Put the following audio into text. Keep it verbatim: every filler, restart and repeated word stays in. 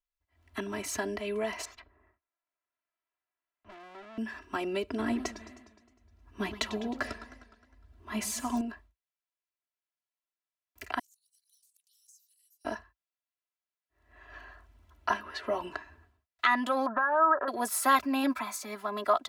and my Sunday rest, my midnight, my talk, my song. I, I was wrong. And although it was certainly impressive when we got to